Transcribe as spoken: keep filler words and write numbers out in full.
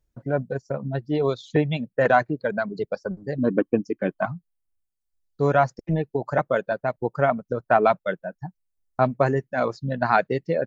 मतलब समझिए वो स्विमिंग तैराकी करना मुझे पसंद है, मैं बचपन से करता हूँ। तो रास्ते में एक पोखरा पड़ता था, पोखरा मतलब तालाब पड़ता था। हम पहले त- उसमें नहाते थे और